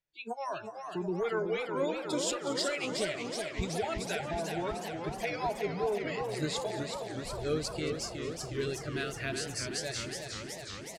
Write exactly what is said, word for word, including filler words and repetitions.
From the winter weight room to summer training camp, he wants that hard work to pay off with more wins this fall. Those kids really come out and have some success.